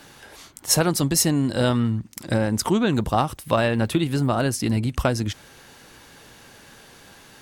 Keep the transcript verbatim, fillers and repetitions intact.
Das hat uns so ein bisschen ähm, äh, ins Grübeln gebracht, weil natürlich wissen wir alles, die Energiepreise gestiegen